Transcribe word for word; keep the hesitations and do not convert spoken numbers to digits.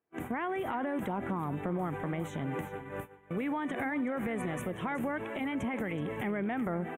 Crowley Auto dot com for more information. We want to earn your business with hard work and integrity. And remember,